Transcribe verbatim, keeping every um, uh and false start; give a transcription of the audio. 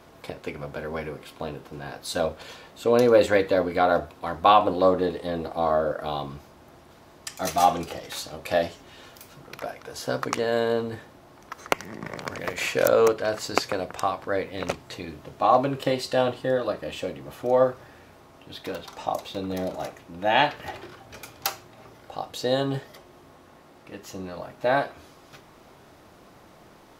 Can't think of a better way to explain it than that. So, so anyways, right there we got our, our bobbin loaded in our um, our bobbin case. Okay, so I'm gonna back this up again. We're gonna show that's just gonna pop right into the bobbin case down here, like I showed you before. Just goes pops in there like that. Pops in, gets in there like that.